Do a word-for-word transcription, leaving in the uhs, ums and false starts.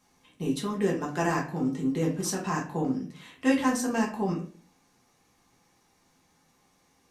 ในช่วงเดือนมกราคมถึงเดือนพฤษภาคมโดยทางสมาคม